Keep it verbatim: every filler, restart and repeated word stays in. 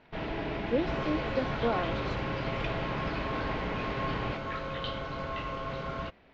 This is the first.